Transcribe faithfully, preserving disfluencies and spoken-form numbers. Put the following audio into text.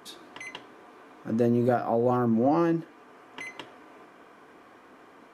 And then you got alarm one.